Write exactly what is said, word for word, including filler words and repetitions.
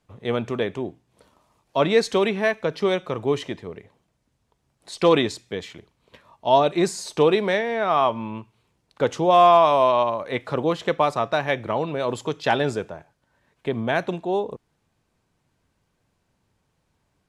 Even today to. और ये story है कछुए और खरगोश की थ्योरी, स्टोरी स्पेशली। और इस स्टोरी में कछुआ एक खरगोश के पास आता है ग्राउंड में और उसको चैलेंज देता है कि मैं तुमको